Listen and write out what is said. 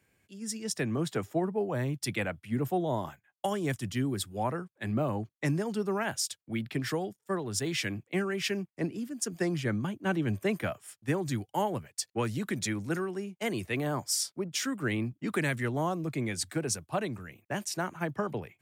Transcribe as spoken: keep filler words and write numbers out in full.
Easiest and most affordable way to get a beautiful lawn. All you have to do is water and mow, and they'll do the rest. Weed control, fertilization, aeration, and even some things you might not even think of. They'll do all of it, while you can do literally anything else. With TruGreen, you can have your lawn looking as good as a putting green. That's not hyperbole.